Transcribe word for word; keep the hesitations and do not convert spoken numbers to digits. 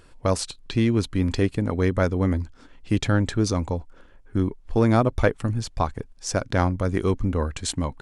Whilst tea was being taken away by the women, he turned to his uncle, who, pulling out a pipe from his pocket, sat down by the open door to smoke.